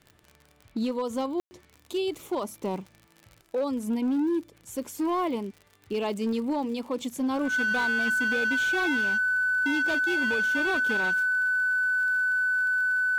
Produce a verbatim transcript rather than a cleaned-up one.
Его зовут Кейт Фостер. Он знаменит, сексуален, и ради него мне хочется нарушить данное себе обещание. Никаких больше рокеров.